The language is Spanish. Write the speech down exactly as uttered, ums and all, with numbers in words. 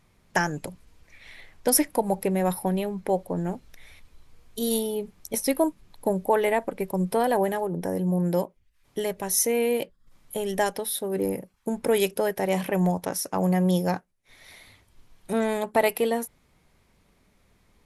tanto. Entonces como que me bajoneé un poco, ¿no? Y estoy con, con cólera porque con toda la buena voluntad del mundo le pasé el dato sobre un proyecto de tareas remotas a una amiga, mm, para que las